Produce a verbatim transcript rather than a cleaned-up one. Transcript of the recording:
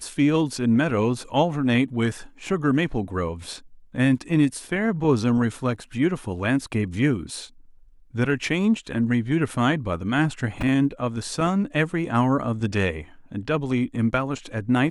fields and meadows alternate with sugar maple groves, and in its fair bosom reflects beautiful landscape views that are changed and rebeautified by the master hand of the sun every hour of the day, and doubly embellished at night